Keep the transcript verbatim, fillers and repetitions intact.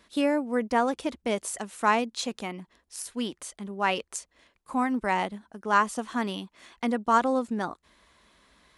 Here were delicate bits of fried chicken, sweet and white, cornbread, a glass of honey, and a bottle of milk.